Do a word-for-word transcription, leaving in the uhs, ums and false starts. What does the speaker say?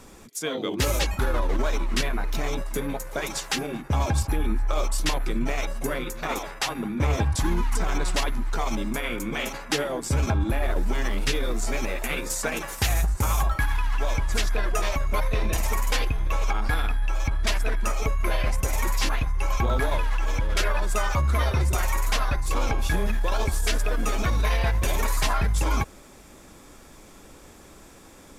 Hold up, girl, wait, man, I can't feel my face. Room all steamed up, smoking that great. Hey, I'm the man two times, that's why you call me main man. Girls in the lab wearing heels and it ain't safe at all. Whoa, touch that red button, that's a fake. Uh-huh. Pass that purple flash, that's the drink. Whoa, whoa. Girls all colors like a cartoon. Both system in the lab and a cartoon.